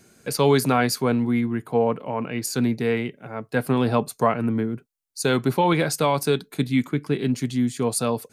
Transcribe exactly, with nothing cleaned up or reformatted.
It's always nice when we record on a sunny day, uh, definitely helps brighten the mood. So before we get started, could you quickly introduce yourself